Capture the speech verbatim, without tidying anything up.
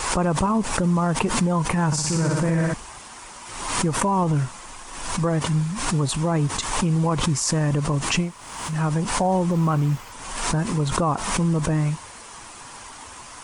But about the Market Milcaster affair, your father, Breton, was right in what he said about Jane having all the money that was got from the bank.